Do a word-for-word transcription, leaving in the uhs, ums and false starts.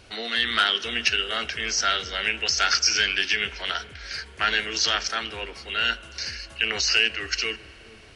تمام این مردمی که دارن تو این سرزمین با سختی زندگی میکنن. من امروز رفتم داروخونه یه نسخه دکتر